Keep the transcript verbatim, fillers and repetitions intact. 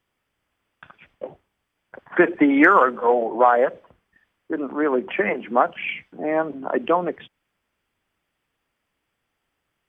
fifty-year-ago riot didn't really change much, and I don't expect